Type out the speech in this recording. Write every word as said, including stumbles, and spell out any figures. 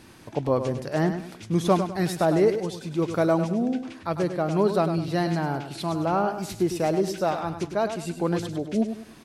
vingt et un. Nous sommes installés au studio Kalangu avec nos amis jeunes qui sont là, spécialistes en tout cas, qui s'y connaissent beaucoup